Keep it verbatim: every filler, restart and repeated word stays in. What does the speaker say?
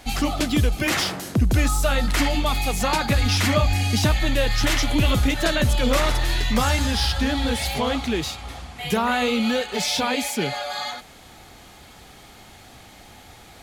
im Club und jede Bitch. Du bist ein dummer Versager, ich schwör. Ich hab in der Train schon coolere Peterlines gehört. Meine Stimme ist freundlich, deine ist scheiße.